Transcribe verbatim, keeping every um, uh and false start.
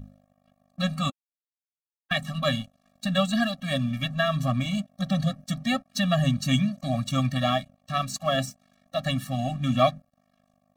Đơn cử hai tháng bảy, trận đấu giữa hai đội tuyển Việt Nam và Mỹ được tường thuật trực tiếp trên màn hình chính của quảng trường thời đại Times Square tại thành phố New York.